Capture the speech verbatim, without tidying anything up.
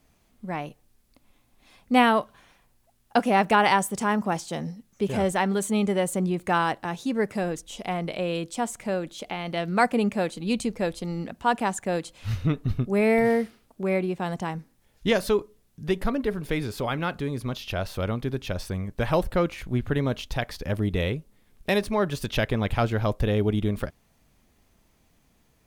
Right. Now, okay, I've got to ask the time question because yeah. I'm listening to this and you've got a Hebrew coach and a chess coach and a marketing coach and a YouTube coach and a podcast coach. where where do you find the time? Yeah, so they come in different phases. So I'm not doing as much chess, so I don't do the chess thing. The health coach, we pretty much text every day. And it's more of just a check-in, like, how's your health today? What are you doing for